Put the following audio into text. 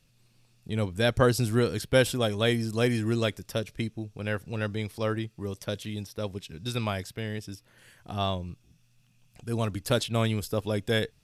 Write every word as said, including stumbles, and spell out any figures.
You know, that person's real, especially like ladies. Ladies really like to touch people when they're when they're being flirty, real touchy and stuff. Which, this is my experiences. Um, they want to be touching on you and stuff like that.